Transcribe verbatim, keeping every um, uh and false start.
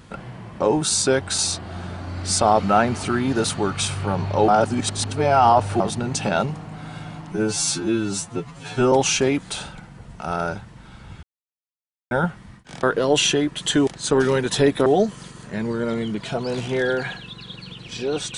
oh six Saab nine three. This works from two thousand ten. This is the pill-shaped uh, our L-shaped tool. So we're going to take our tool and we're going to come in here just